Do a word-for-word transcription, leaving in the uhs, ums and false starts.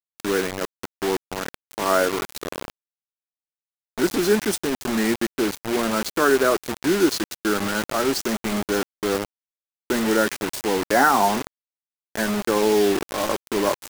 rating up to four point five or so. This was interesting to me because when I started out to do this experiment, I was thinking that the thing would actually slow down and go up to about